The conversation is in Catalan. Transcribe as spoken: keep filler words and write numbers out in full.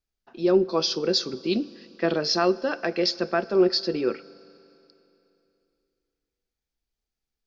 Hi ha un cos sobresortint que ressalta aquesta part en l'exterior.